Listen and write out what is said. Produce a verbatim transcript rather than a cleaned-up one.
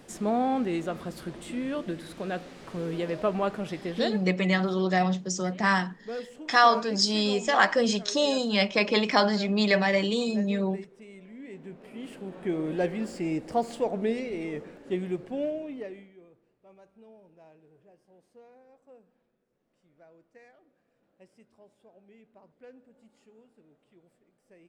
Des infraestructures, de tout ce qu'on a, qu'il n'y avait pas moi quand j'étais jeune. Sim, dependendo do lugar onde a pessoa tá. Caldo de, sei lá, canjiquinha, que é aquele caldo de milho amarelinho. Et depuis, je trouve que la ville s'est transformée et il y a eu le pont, il y a eu ben maintenant on a l'ascenseur qui va au terme. Elle s'est transformée par plein de petites choses qui ont fait que ça a